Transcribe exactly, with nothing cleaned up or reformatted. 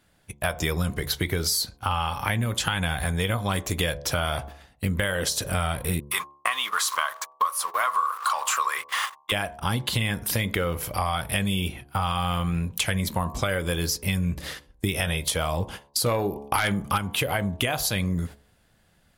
at the Olympics, because uh, I know China and they don't like to get uh, embarrassed uh, in any respect whatsoever culturally. Yet I can't think of uh, any um, Chinese-born player that is in the N H L. So I'm I'm I'm guessing